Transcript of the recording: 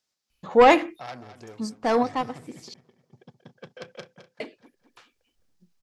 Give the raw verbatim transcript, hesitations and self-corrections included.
Foi? Ah, meu Deus. Então eu tava assistindo.